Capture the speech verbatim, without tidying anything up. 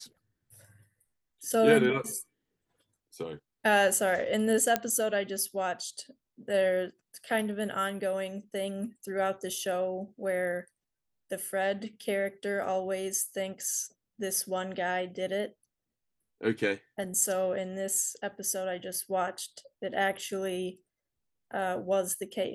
So yeah, in this, sorry. Uh, sorry. In this episode I just watched, there's kind of an ongoing thing throughout the show where the Fred character always thinks this one guy did it. Okay. And so in this episode I just watched, it actually uh, was the case.